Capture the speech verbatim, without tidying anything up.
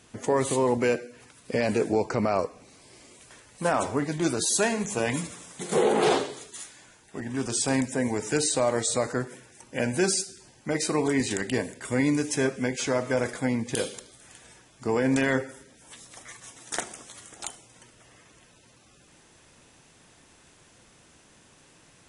forth a little bit, and it will come out. Now, we can do the same thing. We can do the same thing with this solder sucker, and this makes it a little easier. Again, clean the tip, make sure I've got a clean tip. Go in there,